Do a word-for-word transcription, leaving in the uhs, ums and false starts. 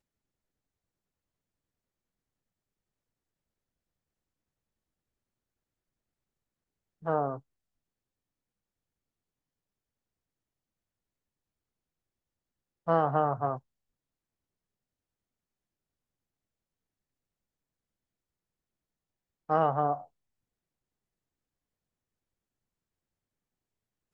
हाँ। हाँ। हाँ। हाँ। हाँ। हाँ।